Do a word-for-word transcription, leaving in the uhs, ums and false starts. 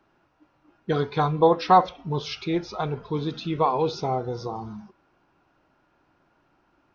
Ihre Kernbotschaft muss stets eine positive Aussage sein.